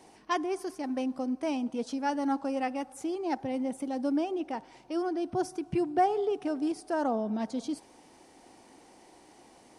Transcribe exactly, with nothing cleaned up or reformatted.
Adesso siamo ben contenti e ci vadano coi ragazzini a prendersi la domenica. È uno dei posti più belli che ho visto a Roma. Cioè, ci